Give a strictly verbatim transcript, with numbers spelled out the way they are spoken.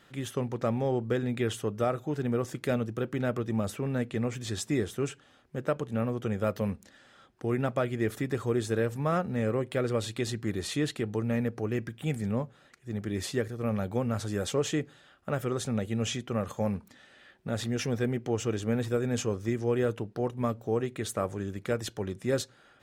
Στον ποταμό Μπέλιγκερ στο Ντάρχουθ ενημερώθηκαν ότι πρέπει να προετοιμαστούν να εκενώσουν τις εστίες τους μετά από την άνοδο των υδάτων. Μπορεί να παγιδευτείτε χωρίς ρεύμα, νερό και άλλες βασικές υπηρεσίες και μπορεί να είναι πολύ επικίνδυνο για την υπηρεσία εκτάκτων αναγκών να σας διασώσει, αναφερόντας στην ανακοίνωση των αρχών. Να σημειώσουμε θέμη πως ορισμένες υδάτινες οδοί βόρεια του Πορτ Μακόρι και στα βορειοδυτικά της πολιτείας